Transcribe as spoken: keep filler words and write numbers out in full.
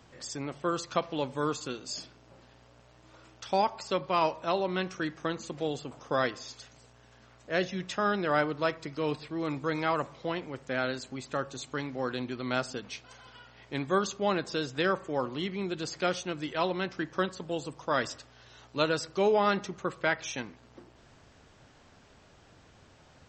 in the first couple of verses, talks about elementary principles of Christ. As you turn there, I would like to go through and bring out a point with that as we start to springboard into the message. In verse one, it says, "Therefore, leaving the discussion of the elementary principles of Christ, let us go on to perfection."